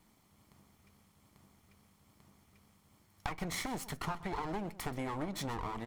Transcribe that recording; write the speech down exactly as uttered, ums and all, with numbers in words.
I can choose to copy or link to the original audio